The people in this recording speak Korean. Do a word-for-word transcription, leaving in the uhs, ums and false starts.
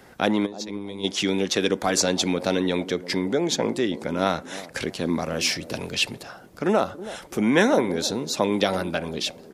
아니면 생명의 기운을 제대로 발산하지 못하는 영적 중병 상태에 있거나 그렇게 말할 수 있다는 것입니다. 그러나 분명한 것은 성장한다는 것입니다.